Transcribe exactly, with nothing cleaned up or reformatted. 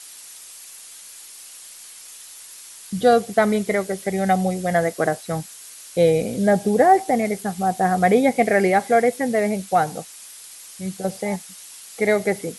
Yo también creo que sería una muy buena decoración eh, natural tener esas matas amarillas que en realidad florecen de vez en cuando. Entonces, creo que sí.